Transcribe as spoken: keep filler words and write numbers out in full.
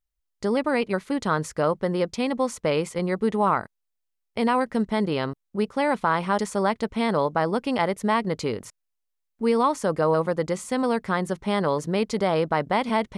Deliberate your futon scope and the obtainable space in your boudoir. In our compendium, we clarify how to select a panel by looking at its magnitudes. We'll also go over the dissimilar kinds of panels made today by Bedhead